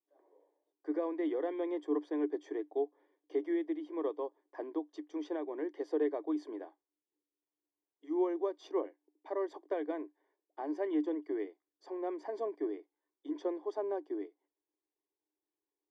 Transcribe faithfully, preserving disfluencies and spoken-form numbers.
그 가운데 열한 명의 졸업생을 배출했고 개교회들이 힘을 얻어 단독 집중신학원을 개설해 가고 있습니다. 유월과 칠월, 팔월 석 달간 안산 예전교회, 성남 산성교회, 인천 호산나교회,